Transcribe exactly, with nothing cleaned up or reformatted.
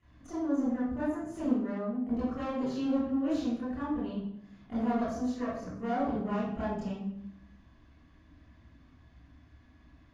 Jen was in her pleasant sitting room and declared that she had been wishing for company, and held up some strips of red and white bunting.